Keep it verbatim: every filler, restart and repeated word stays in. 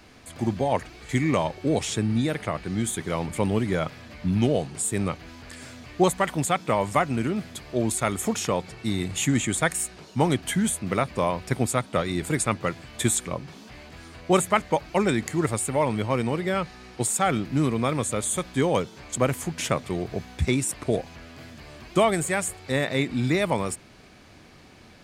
globalt hylla og genierklærte musikerne fra Norge noensinne. Hun har spilt konserter verden rundt, og hun selger fortsatt i tjue tjueseks mange tusen billetter til konserter i for eksempel Tyskland. Hun har spilt på alle de kule festivalene vi har i Norge, og selv nå når hun nærmer seg sytti år, så bare fortsetter hun å peise på. Dagens gjest er en levende